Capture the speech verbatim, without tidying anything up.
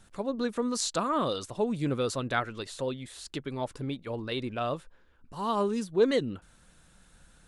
Probably from the stars. The whole universe undoubtedly saw you skipping off to meet your lady love. Ah, these women.